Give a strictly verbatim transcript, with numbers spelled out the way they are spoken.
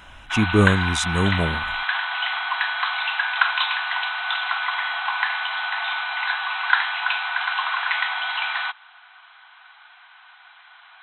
she burns no more.